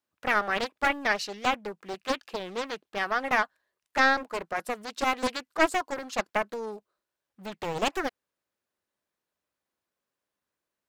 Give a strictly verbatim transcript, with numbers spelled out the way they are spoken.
प्रामाणीकपण नाशिल्ल्या डुप्लिकेट खेळणी विकप्यां वांगडा काम करपाचो विचार लेगीत कसो करूंक शकता तूं? विटयलें तुवें.